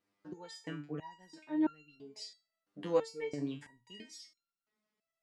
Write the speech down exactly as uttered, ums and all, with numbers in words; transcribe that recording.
dues temporades en alevins, dues més en infantils.